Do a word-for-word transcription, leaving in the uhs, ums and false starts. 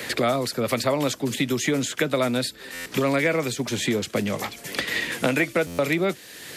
És clar, els que defensaven les constitucions catalanes durant la Guerra de Successió espanyola. Enric Prat de la Riba